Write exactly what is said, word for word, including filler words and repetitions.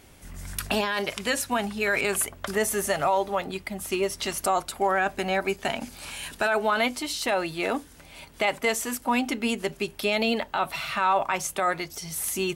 And this one here is, this is an old one. You can see it's just all tore up and everything. But I wanted to show you that this is going to be the beginning of how I started to see